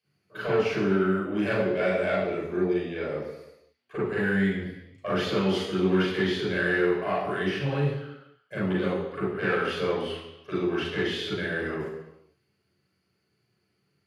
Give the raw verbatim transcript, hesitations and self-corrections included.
culture, we have a bad habit of really, uh, preparing ourselves for the worst case scenario operationally, and we don't prepare ourselves for the worst case scenario